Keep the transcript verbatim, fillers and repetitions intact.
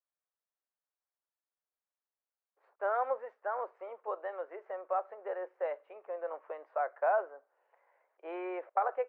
Estamos, estamos sim, podemos ir. Você me passa o endereço certinho, que eu ainda não fui na sua casa. E fala que